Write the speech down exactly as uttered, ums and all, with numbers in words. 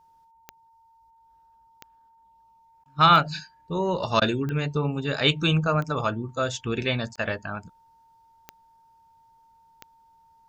हाँ, तो हॉलीवुड में तो मुझे एक तो इनका मतलब हॉलीवुड का स्टोरी लाइन अच्छा रहता है मतलब।